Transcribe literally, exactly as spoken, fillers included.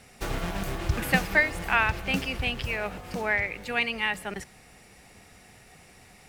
So first off, thank you, thank you for joining us on this